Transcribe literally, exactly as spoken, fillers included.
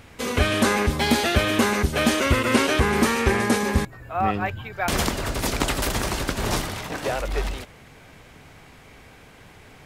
Uh, I Q back. Down to fifteen.